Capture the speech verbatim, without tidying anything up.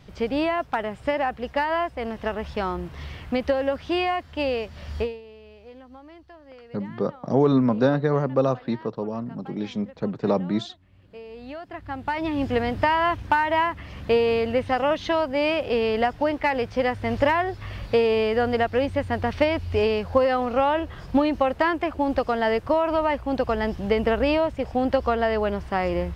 lechería para ser aplicadas en nuestra región. Metodología que en los momentos de verano. أول مبدئيا كده بحب ألعب فيفا طبعا، ما تقوليش أنت تحب تلعب بيس. Y otras campañas implementadas para eh, el desarrollo de eh, la cuenca lechera central, eh, donde la provincia de Santa Fe eh, juega un rol muy importante junto con la de Córdoba y junto con la de Entre Ríos y junto con la de Buenos Aires.